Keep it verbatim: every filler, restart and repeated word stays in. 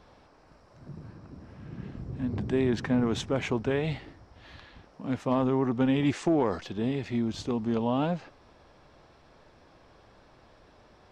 And today is kind of a special day. My father would have been eighty-four today if he would still be alive.